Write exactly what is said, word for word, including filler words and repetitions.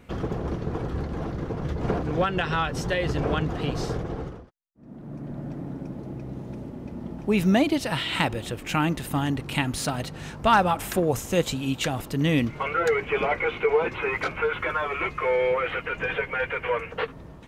and wonder how it stays in one piece. We've made it a habit of trying to find a campsite by about four thirty each afternoon. Andre, would you like us to wait so you can first go and have a look, or is it a designated one?